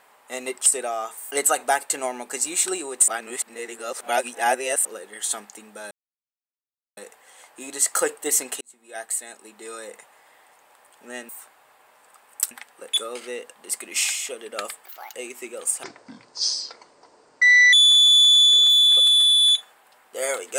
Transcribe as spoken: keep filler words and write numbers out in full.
and it's it off. It's like back to normal, because usually it would find or something, but you just click this in case if you accidentally do it. And then let go of it. I'm just gonna shut it off. Anything else happens. There we go.